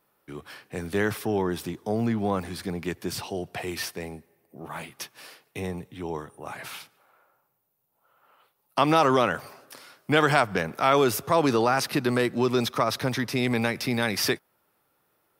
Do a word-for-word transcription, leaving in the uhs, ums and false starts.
and therefore is the only one who's going to get this whole pace thing right in your life. I'm not a runner. Never have been. I was probably the last kid to make Woodlands cross-country team in nineteen ninety-six.